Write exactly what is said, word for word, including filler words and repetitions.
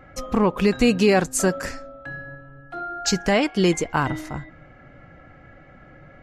Проклятый герцог. Читает леди Арфа.